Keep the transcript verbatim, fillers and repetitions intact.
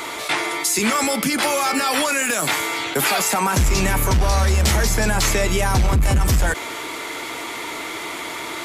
See, normal people, I'm not one of them. The first time I seen that Ferrari in person, I said, yeah, I want that, I'm certain.